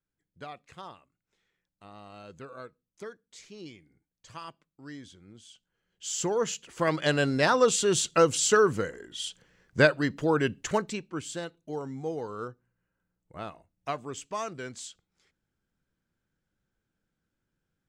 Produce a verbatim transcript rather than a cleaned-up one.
dot com. Uh, there are thirteen top reasons sourced from an analysis of surveys that reported twenty percent or more, wow, of respondents